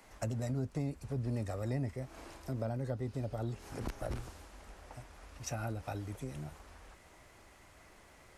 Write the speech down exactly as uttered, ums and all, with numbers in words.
අද බැලුවොත් ඉපදුනේ ගවලෙනක බලන්න අපේ තියෙන පල්ලි පල්ලි විශාල පල්ලි තියෙනවා.